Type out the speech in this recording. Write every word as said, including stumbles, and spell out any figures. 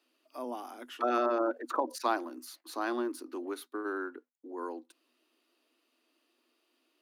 A lot, actually. Uh, it's called Silence. Silence: The Whispered World.